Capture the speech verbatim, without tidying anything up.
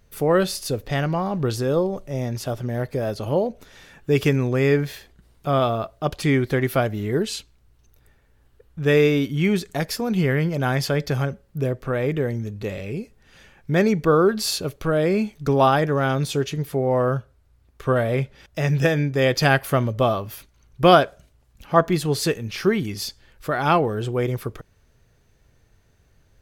forests of Panama, Brazil, and South America as a whole. They can live uh, up to thirty-five years. They use excellent hearing and eyesight to hunt their prey during the day. Many birds of prey glide around searching for prey, and then they attack from above. But harpies will sit in trees for hours waiting for prey.